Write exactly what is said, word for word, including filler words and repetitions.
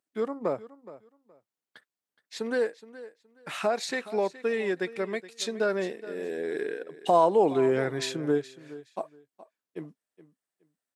diyorum da. Şimdi her şey cloud'da yedeklemek için de hani e, pahalı oluyor yani şimdi.